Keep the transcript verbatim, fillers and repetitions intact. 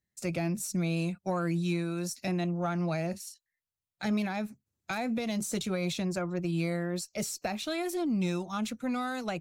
against me or used and then run with. I mean, I've I've been in situations over the years, especially as a new entrepreneur, like